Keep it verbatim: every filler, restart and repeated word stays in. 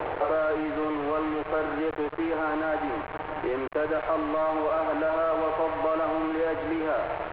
فائز والمفرط فيها ناجٍ. امتدح الله أهلها وفضلهم لأجلها